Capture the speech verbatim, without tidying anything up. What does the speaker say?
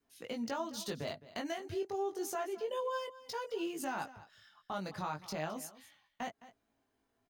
indulged a bit. And then people decided, you know what, time to ease up on the cocktails. Uh,